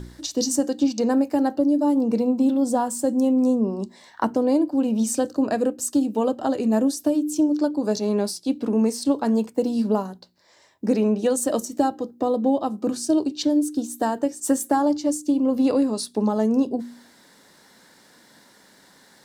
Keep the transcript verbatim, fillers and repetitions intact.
čtyři se totiž dynamika naplňování Green Dealu zásadně mění. A to nejen kvůli výsledkům evropských voleb, ale i narůstajícímu tlaku veřejnosti, průmyslu a některých vlád. Green Deal se ocitá pod palbou a v Bruselu i členských státech se stále častěji mluví o jeho zpomalení.